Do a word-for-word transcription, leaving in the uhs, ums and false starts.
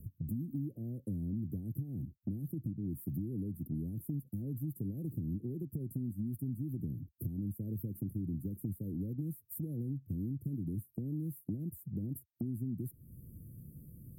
D E R N dot com. Now for people with severe allergic reactions, allergies to lidocaine, or the proteins used in Juvederm. Common side effects include injection site redness, swelling, pain, tenderness, firmness, lumps, bumps, bruising, dis-